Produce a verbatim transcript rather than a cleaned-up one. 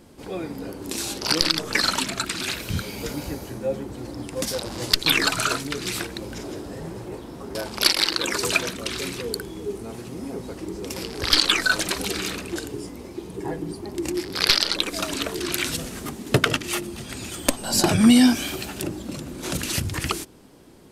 Powiem tak, jedno, to mi się przydarzył przez usługę, a nie wiem, jak to nawet nie miał takiej zabawy. Lasagne.